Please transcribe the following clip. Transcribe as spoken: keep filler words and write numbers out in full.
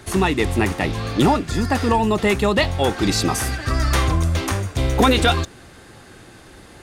住まいでつなぎたい日本住宅ローンの提供でお送りします。こんにちは。